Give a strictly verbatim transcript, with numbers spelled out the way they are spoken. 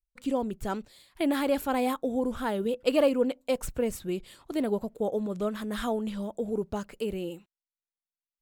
kilomita hari na haria bara ya Uhuru Highway egereirwo ni expressway uthina gwako kwa umotho na hau niho Uhuru Park iri.